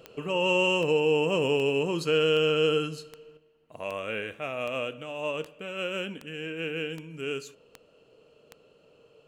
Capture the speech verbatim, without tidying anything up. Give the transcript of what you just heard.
roses. I had not been in this